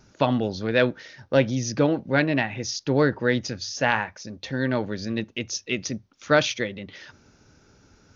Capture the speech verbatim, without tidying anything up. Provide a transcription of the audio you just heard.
fumbles, without like he's going running at historic rates of sacks and turnovers, and it, it's it's frustrating.